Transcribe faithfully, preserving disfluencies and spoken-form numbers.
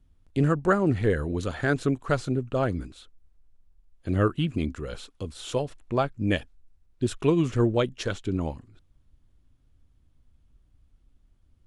In her brown hair was a handsome crescent of diamonds, and her evening dress of soft black net disclosed her white chest and arms.